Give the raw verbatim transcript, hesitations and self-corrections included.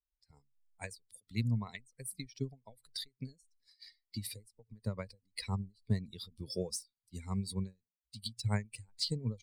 haben. Also Problem Nummer eins, als die Störung aufgetreten ist, die Facebook-Mitarbeiter, die kamen nicht mehr in ihre Büros. Die haben so eine digitalen Kärtchen oder